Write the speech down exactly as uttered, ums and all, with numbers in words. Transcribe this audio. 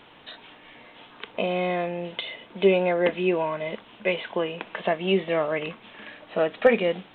and doing a review on it, basically, because I've used it already. So it's pretty good.